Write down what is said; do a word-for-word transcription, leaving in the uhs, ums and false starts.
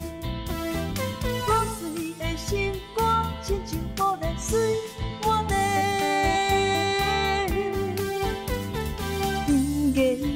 我是你的心肝，亲像无泪水，我泪。